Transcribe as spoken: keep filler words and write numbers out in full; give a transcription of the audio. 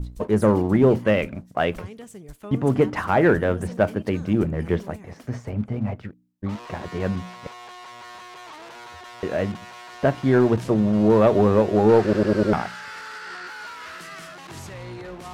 is a real thing. Like, people get tired of the stuff that they do, and they're just like, this is the same thing I do every goddamn I, stuff here with the world.